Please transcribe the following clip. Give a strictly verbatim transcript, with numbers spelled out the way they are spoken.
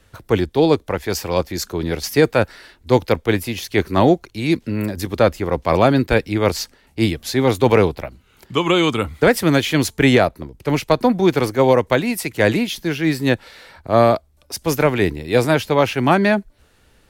политолог, профессор Латвийского университета, доктор политических наук и депутат Европарламента Иварс Иепс. Иварс, доброе утро. Доброе утро. Давайте мы начнем с приятного, потому что потом будет разговор о политике, о личной жизни. С поздравления. Я знаю, что вашей маме